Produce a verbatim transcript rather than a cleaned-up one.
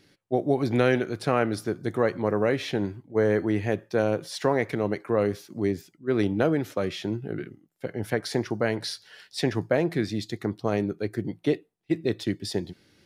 what, what was known at the time as the, the Great Moderation, where we had uh, strong economic growth with really no inflation. In fact, central banks, central bankers used to complain that they couldn't get hit their two percent